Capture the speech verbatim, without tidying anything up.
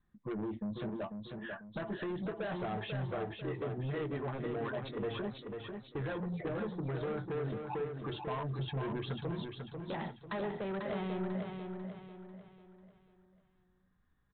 release and themselves. Not to say it's the best option, but if maybe one of the more expeditious, is that when you notice the was there a quick response to some of your symptoms? Yes, I would say within